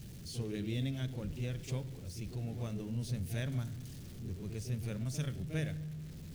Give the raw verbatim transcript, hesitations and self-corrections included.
sobrevienen a cualquier shock, así como cuando uno se enferma, después que se enferma se recupera.